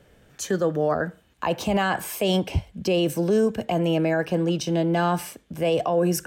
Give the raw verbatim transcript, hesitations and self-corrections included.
to the war. I cannot thank Dave Loop and the American Legion enough. They always